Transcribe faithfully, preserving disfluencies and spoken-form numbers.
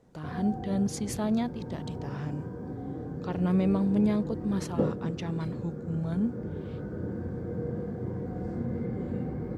Tahan dan sisanya tidak ditahan. Karena memang menyangkut masalah ancaman hukuman,